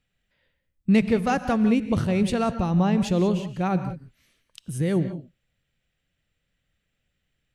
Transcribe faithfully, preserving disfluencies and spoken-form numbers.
נקבה תמליט בחיים שלה פעמיים שלוש גג. זהו.